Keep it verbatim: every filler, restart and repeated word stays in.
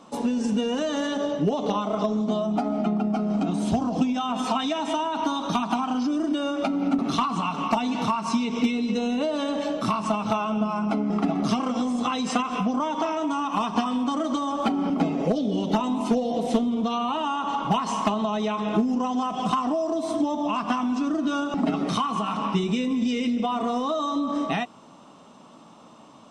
Bizde otar kıldı, Surkuya sayasatı katar жүрді, Қазақтай қасиеттелді қасақана, Қырғыз қайсақ бұратана атандырды, Ол отан соғысында бастан аяқ уралап қар орыс боп атам жүрді, Қазақ деген ел барын